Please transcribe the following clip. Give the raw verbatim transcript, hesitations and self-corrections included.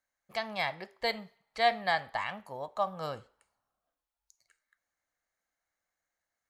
căn nhà đức tin trên nền tảng của con người.